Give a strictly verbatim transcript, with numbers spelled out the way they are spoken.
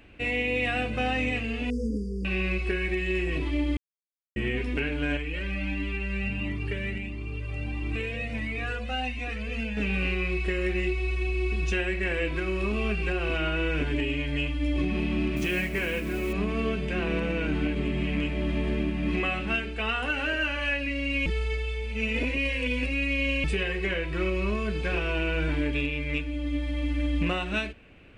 अभयंकरी हे प्रलयंकरी हे अभयंकरी जगदोदारिणी जगदोदारिणी महाकाली जगदोदारिणी महा